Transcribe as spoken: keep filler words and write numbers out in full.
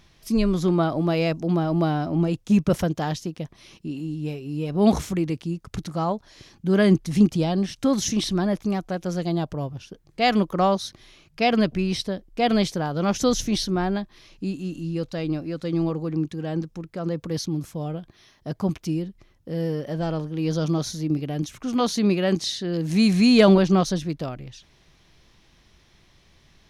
Tínhamos uma, uma, uma, uma, uma equipa fantástica e, e, é, e é bom referir aqui que Portugal, durante vinte anos, todos os fins de semana tinha atletas a ganhar provas, quer no cross, quer na pista, quer na estrada. Nós todos os fins de semana, e, e, e eu, tenho, eu tenho um orgulho muito grande porque andei por esse mundo fora a competir, uh, a dar alegrias aos nossos imigrantes, porque os nossos imigrantes uh, viviam as nossas vitórias.